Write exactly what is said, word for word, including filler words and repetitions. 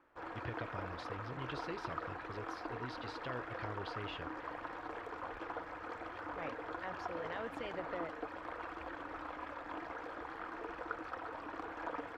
you pick up on those things and you just say something, because it's at least you start a conversation. Right, absolutely. And I would say that the